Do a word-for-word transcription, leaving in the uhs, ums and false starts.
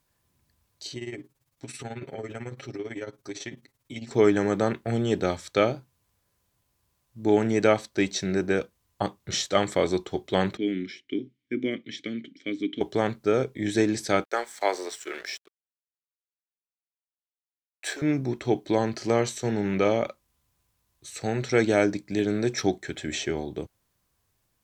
Ki bu son oylama turu yaklaşık ilk oylamadan on yedi hafta. Bu on yedi hafta içinde de altmıştan fazla toplantı olmuştu. Ve bu altmıştan fazla toplantı da yüz elli saatten fazla sürmüştü. Tüm bu toplantılar sonunda son tura geldiklerinde çok kötü bir şey oldu.